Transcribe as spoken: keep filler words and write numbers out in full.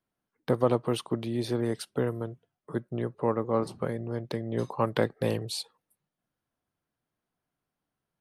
Developers could easily experiment with new protocols by inventing new contact names.